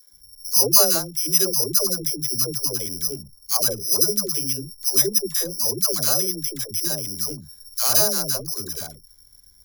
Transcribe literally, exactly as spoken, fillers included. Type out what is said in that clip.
கோபாலா தீவிர பௌத்த மதத்தை பின்பற்றுபவர் என்றும் அவர் ஓதந்தபுரியில் புகழ்பெற்ற பௌத்த மடாலயத்தை கட்டினார் என்றும் தாராநாதா கூறுகிறார்.